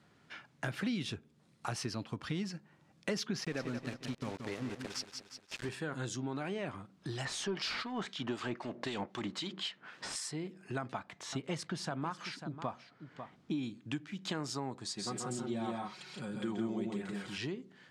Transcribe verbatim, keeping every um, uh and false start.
inflige à ces entreprises. Est-ce que c'est la bonne tactique européenne de faire ça? Je vais faire un zoom en arrière. La seule chose qui devrait compter en politique, c'est l'impact. C'est est-ce que ça marche, que ça ou, marche pas. ou pas Et depuis quinze ans que ces vingt-cinq milliards d'euros ont été infligés,